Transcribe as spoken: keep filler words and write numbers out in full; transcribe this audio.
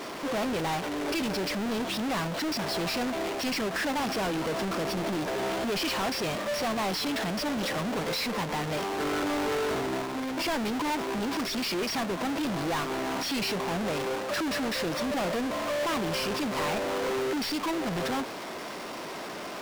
短以来，这里就成为平壤中小学生接受课外教育的综合基地，也是朝鲜向外宣传教育成果的示范单位。少明宫名副其实像座宫殿一样，气势宏伟，处处水晶吊灯，大理石建材，不惜工整的装